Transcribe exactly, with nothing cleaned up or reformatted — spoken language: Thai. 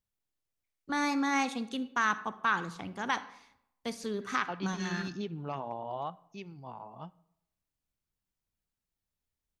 ไม่ไม่ฉันกินปลาเปล่าๆหรือฉันก็แบบไปซื้อผักเอามาดีๆอิ่มหรออิ่มหรอ